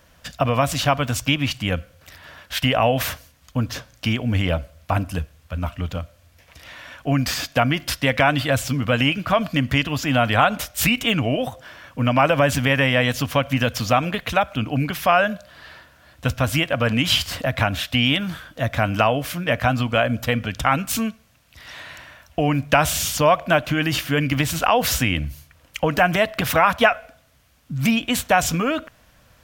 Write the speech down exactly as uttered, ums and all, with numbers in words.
Aber was ich habe, das gebe ich dir. Steh auf und geh umher. Wandle nach Luther. Und damit der gar nicht erst zum Überlegen kommt, nimmt Petrus ihn an die Hand, zieht ihn hoch. Und normalerweise wäre der ja jetzt sofort wieder zusammengeklappt und umgefallen. Das passiert aber nicht. Er kann stehen, er kann laufen, er kann sogar im Tempel tanzen. Und das sorgt natürlich für ein gewisses Aufsehen. Und dann wird gefragt, ja, wie ist das möglich?